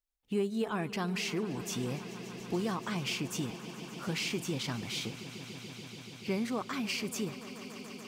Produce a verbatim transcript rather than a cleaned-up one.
约一二章十五节，不要爱世界和世界上的事。人若爱世界，